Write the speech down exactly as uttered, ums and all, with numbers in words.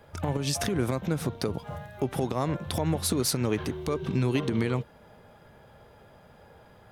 enregistré le vingt-neuf octobre. Au programme, trois morceaux aux sonorités pop nourris de mélancolie.